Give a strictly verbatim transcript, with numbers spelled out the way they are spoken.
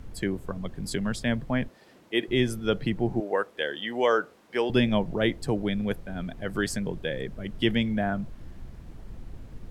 too from a consumer standpoint. It is the people who work there. You are building a right to win with them every single day by giving them